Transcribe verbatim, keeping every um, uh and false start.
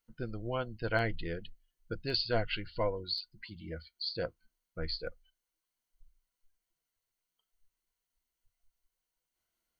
than the one that I did, but this actually follows the P D F step by step.